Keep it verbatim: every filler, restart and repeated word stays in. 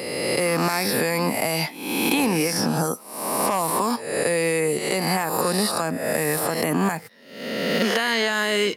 øh, markedsføring af en virksomhed for at få øh, den her kundestrøm øh, fra Danmark. Der er jeg